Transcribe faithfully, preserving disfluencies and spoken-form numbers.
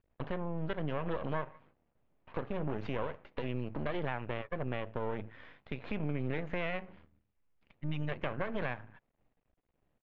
thêm rất là nhiều năng lượng đúng không? Còn khi mà buổi chiều ấy, tại vì mình cũng đã đi làm về rất là mệt rồi, thì khi mà mình lên xe ấy, thì mình lại cảm giác như là